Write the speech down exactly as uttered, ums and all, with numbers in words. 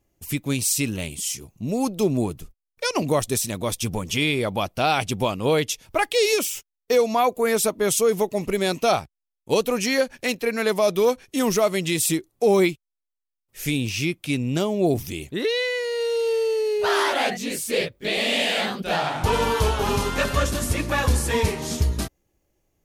Fico em silêncio, mudo, mudo. Eu não gosto desse negócio de bom dia, boa tarde, boa noite. Pra que isso? Eu mal conheço a pessoa e vou cumprimentar. Outro dia, entrei no elevador e um jovem disse, oi. Fingi que não ouvi. Ih, para de ser penta! Oh, depois do cinco é o seis.